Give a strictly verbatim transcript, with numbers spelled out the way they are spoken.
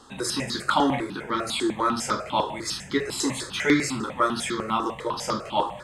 the sense of comedy that runs through one subplot, we get the sense of treason that runs through another plot subplot,